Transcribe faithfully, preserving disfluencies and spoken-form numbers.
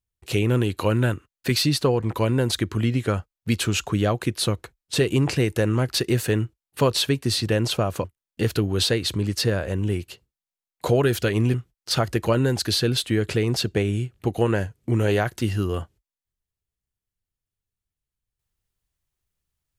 Kanerne i Grønland fik sidste år den grønlandske politiker Vitus Qujaukitsoq til at indklage Danmark til F N for at svigte sit ansvar for efter U S A's militære anlæg. Kort efter indlem trak det grønlandske selvstyre klagen tilbage på grund af unøjagtigheder.